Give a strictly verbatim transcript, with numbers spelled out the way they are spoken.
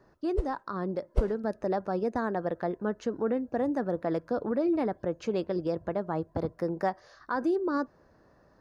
இந்த ஆண்டு குடும்பத்தில் வயதானவர்கள் மற்றும் உடன் பிறந்தவர்களுக்கு உடல்நல பிரச்சனைகள் ஏற்பட வாய்ப்பு இருக்குங்க. அதே மாதிரி